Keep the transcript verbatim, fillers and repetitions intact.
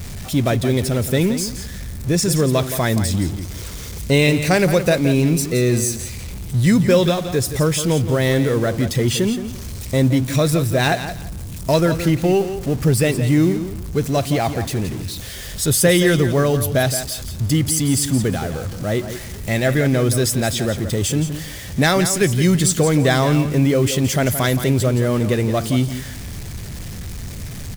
by doing a ton of things, this is where luck finds you. And kind of what that means is you build up this personal brand or reputation, and because of that, other people will present you with lucky opportunities. So say you're the world's best deep sea scuba diver, right? And everyone knows this, and that's your reputation. Now, instead of you just going down in the ocean trying to find things on your own and getting lucky,